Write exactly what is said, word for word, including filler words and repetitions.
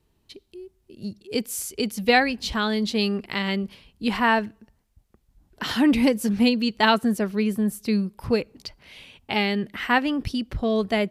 it's it's very challenging, and you have hundreds, maybe thousands of reasons to quit. And having people that